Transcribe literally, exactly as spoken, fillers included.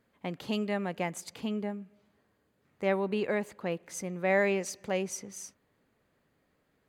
and kingdom against kingdom. There will be earthquakes in various places.